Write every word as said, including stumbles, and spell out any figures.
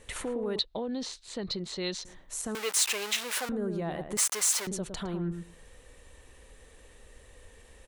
straightforward, honest sentences sounded strangely familiar at this distance of time.